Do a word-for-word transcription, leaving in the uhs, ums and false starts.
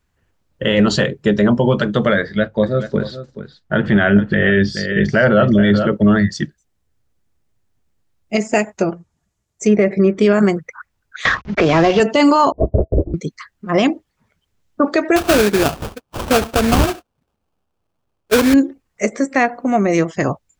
eh, no sé, que tengan poco tacto para decir las cosas, pues al final es, es la verdad, no es lo que uno necesita. Exacto, sí, definitivamente. Ok, a ver, yo tengo una preguntita, ¿vale? ¿Tú qué preferirías? Pues, tener un, esto está como medio feo.